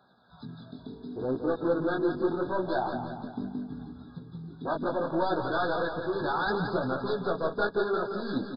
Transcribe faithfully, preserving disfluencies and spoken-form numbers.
Pero el propio Hernández sirve con ya. Va a probar jugar, Braga recibir, Anson, atento, ataque de Brasil.